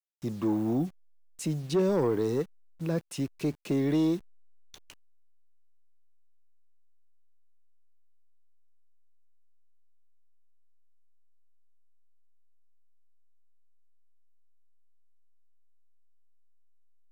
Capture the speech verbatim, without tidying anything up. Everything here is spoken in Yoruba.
Ìdòwú ti jẹ́ ọ̀rẹ́ láti kékeré.